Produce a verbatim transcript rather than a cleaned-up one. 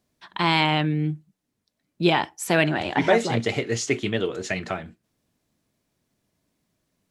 Um, yeah. So anyway, we I both seem like... to hit the sticky middle at the same time.